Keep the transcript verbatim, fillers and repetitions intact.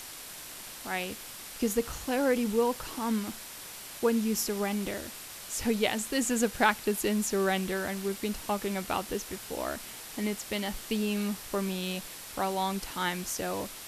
right? Because the clarity will come when you surrender. So yes, this is a practice in surrender, and we've been talking about this before, and it's been a theme for me for a long time. So